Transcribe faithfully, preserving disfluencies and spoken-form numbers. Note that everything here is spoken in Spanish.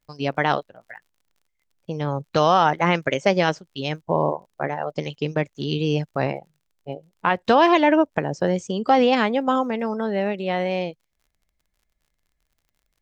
un día para otro, ¿verdad? Sino todas las empresas llevan su tiempo para o tenés que invertir y después, eh, a, todo es a largo plazo, de cinco a diez años más o menos uno debería de,